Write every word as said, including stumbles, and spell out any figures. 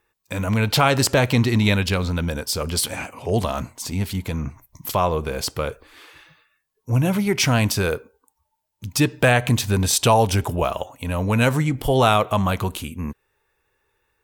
And I'm going to tie this back into Indiana Jones in a minute. So just hold on, see if you can follow this. But whenever you're trying to dip back into the nostalgic well, you know, whenever you pull out a Michael Keaton,